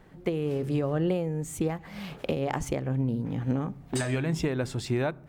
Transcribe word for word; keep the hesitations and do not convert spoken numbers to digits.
de violencia eh, hacia los niños, ¿no? La violencia de la sociedad